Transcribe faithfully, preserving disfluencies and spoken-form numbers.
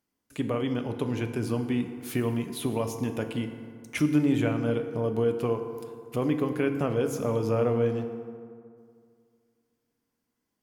keď bavíme o tom, že tie zombie filmy sú vlastne taký čudný žáner, lebo je to veľmi konkrétna vec, ale zároveň